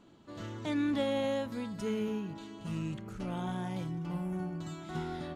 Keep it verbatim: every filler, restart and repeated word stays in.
And every day he'd cry and moan,